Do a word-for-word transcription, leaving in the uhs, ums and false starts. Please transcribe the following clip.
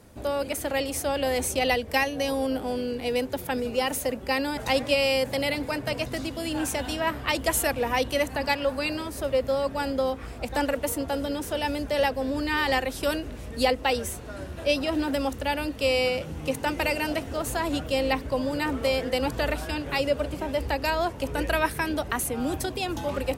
Todo que se realizó, lo decía el alcalde, un, un evento familiar cercano. Hay que tener en cuenta que este tipo de iniciativas hay que hacerlas, hay que destacar lo bueno, sobre todo cuando están representando no solamente a la comuna, a la región y al país. Ellos nos demostraron que, que están para grandes cosas y que en las comunas de, de nuestra región hay deportistas destacados que están trabajando hace mucho tiempo, porque